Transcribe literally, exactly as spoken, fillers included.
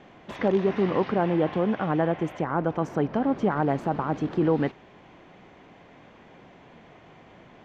عسكرية أوكرانية أعلنت استعادة السيطرة على سبعة كيلومتر